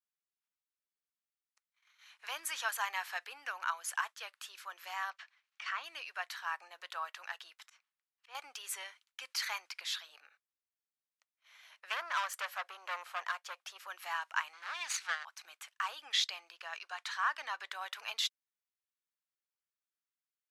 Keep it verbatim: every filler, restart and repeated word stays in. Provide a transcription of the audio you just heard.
Wenn sich aus einer Verbindung aus Adjektiv und Verb keine übertragene Bedeutung ergibt, werden diese getrennt geschrieben. Wenn aus der Verbindung von Adjektiv und Verb ein neues Wort mit eigenständiger, übertragener Bedeutung entsteht,